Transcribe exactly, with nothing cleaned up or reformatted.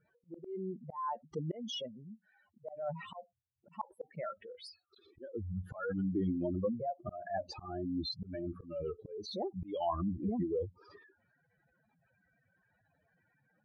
within that dimension that are help, helpful characters. Yeah, the fireman being one of them. Yep. Uh, at times, the man from another place. Yep. The arm, if yep. you will.